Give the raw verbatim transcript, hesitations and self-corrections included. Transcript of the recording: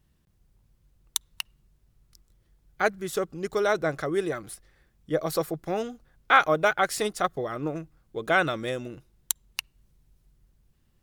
Archbishop Nicholas Duncan Williams ye osofopon a oda Action Chapel ano wo Ghana man mu.